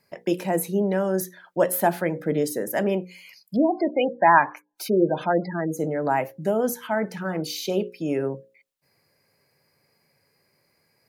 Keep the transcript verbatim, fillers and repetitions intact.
because he knows what suffering produces. I mean, you have to think back to the hard times in your life. Those hard times shape you.